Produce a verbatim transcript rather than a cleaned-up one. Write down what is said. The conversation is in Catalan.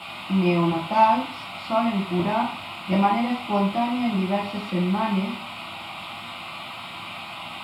neonatals solen curar de manera espontània en diverses setmanes